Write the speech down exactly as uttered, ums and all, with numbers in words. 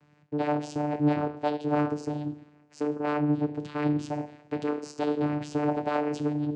Now share now that you are the same. So glad you took the time set, but don't stay now, share about your dream.